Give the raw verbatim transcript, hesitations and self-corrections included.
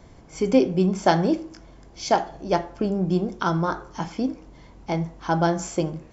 Sidek Bin Saniff Shaikh Yahya Bin Ahmed Afifi and Harbans Singh